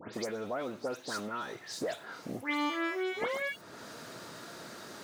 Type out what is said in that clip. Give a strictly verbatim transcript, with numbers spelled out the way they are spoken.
To go to the violin, it does sound nice. Yeah.